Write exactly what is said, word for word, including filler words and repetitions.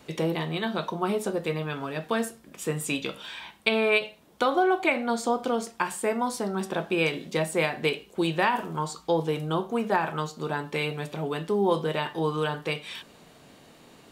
Y ustedes dirán, Nina, ¿cómo es eso que tiene memoria? Pues sencillo. Eh, todo lo que nosotros hacemos en nuestra piel, ya sea de cuidarnos o de no cuidarnos durante nuestra juventud o, dura, o durante